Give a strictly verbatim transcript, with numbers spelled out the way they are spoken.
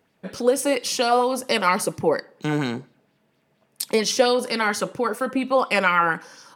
Implicit shows in our support. Mm-hmm. It shows in our support for people and our